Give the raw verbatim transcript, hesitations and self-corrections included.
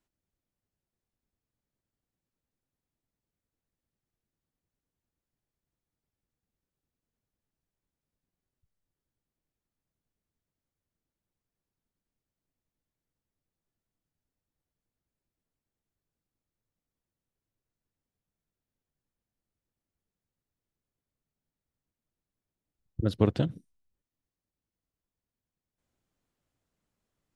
Transporte.